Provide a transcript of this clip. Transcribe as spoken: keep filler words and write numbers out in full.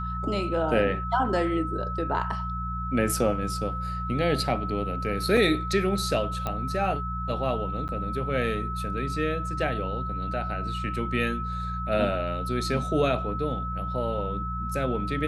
那个一样的日子，对吧？没错没错，应该是差不多的。对，所以这种小长假的话，我们可能就会选择一些自驾游，可能带孩子去周边呃做一些户外活动，然后在我们这边